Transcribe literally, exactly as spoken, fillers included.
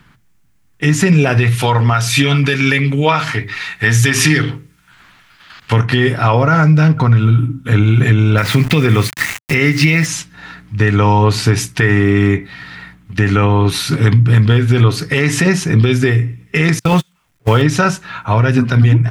es en la deformación del lenguaje. Es decir, porque ahora andan con el, el, el asunto de los eyes, de los, este, de los, en, en vez de los eses, en vez de esos o esas, ahora ya también